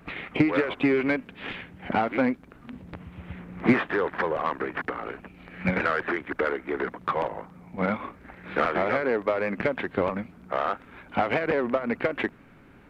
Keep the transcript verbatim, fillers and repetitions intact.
He's well, just using it, I think. He's still full of umbrage about it. Yeah. And I think you better give him a call. Well, now, I've had everybody in the country call him. Huh? I've had everybody in the country